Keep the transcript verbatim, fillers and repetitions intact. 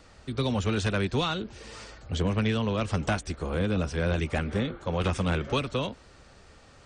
Como suele ser habitual, nos hemos venido a un lugar fantástico, ¿eh? de la ciudad de Alicante, como es la zona del puerto.